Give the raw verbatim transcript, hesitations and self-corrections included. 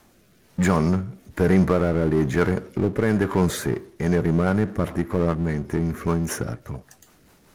John, per imparare a leggere, lo prende con sé e ne rimane particolarmente influenzato.